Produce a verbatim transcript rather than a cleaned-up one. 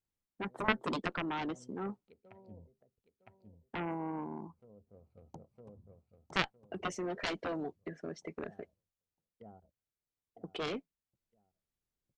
夏祭りとかもあるしな。ああ。じゃあ、私の回答も予想してください。OK？